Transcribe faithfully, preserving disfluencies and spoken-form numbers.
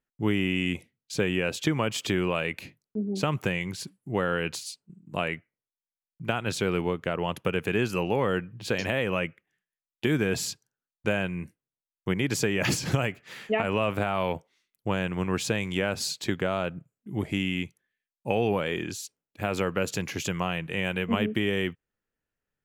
we say yes too much to like mm-hmm. some things where it's like not necessarily what God wants, but if it is the Lord saying, hey, like do this, then we need to say yes. Like, yeah. I love how when, when we're saying yes to God, he always has our best interest in mind. And it mm-hmm. might be a